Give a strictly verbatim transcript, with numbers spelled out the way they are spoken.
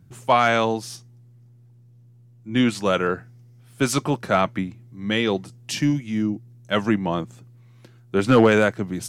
Files newsletter, physical copy, mailed to you every month. There's no way that could be